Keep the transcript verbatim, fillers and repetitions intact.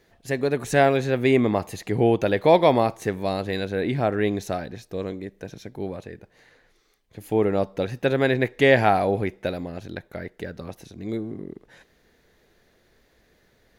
Se kun sehän oli siinä viime matsissakin huuteli koko matsin vaan siinä se ihan ringsideissa, tuossa onkin itse asiassa kuva siitä. Se Furyn ottelu. Sitten se meni sinne kehään uhittelemaan sille kaikkia tuosta. Se niin kuin...